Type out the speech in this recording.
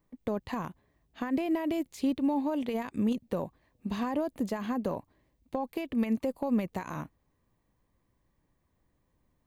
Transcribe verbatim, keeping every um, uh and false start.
ᱴᱚᱴᱷᱟ ᱦᱟᱸᱰᱮ ᱱᱟᱰᱮ ᱪᱷᱤᱴᱢᱚᱦᱚᱞ ᱨᱮᱭᱟᱜ ᱢᱤᱫ ᱫᱚ ᱵᱷᱟᱨᱚᱛ ᱡᱟᱦᱟᱸ ᱫᱚ ᱯᱚᱠᱮᱴ ᱢᱮᱱᱛᱮ ᱠᱚ ᱢᱮᱛᱟᱜᱼᱟ ᱾